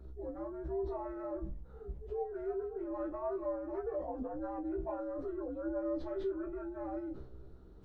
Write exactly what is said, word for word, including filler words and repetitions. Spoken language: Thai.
หัวหน้าไม่เข้าใจอ่ะช่วงนี้ไม่มีรายได้เลยถ้าเกิดออกจากงานนี้ไปจะอยู่ยังไงใช้ชีวิตยังไง